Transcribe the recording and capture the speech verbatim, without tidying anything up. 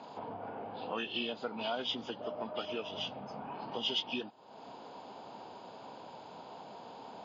y enfermedades infectocontagiosas. Entonces, quien